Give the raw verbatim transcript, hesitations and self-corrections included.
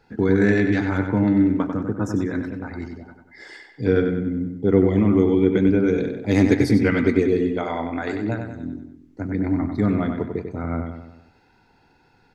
puede viajar con bastante facilidad entre las islas. Eh, pero bueno, luego depende de... Hay gente que simplemente quiere ir a una isla y también es una opción, no hay por qué estar